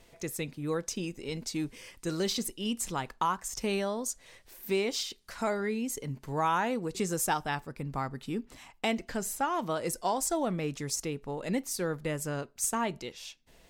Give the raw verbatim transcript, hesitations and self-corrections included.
to sink your teeth into delicious eats like oxtails, fish, curries, and braai, which is a South African barbecue. And cassava is also a major staple, and it's served as a side dish.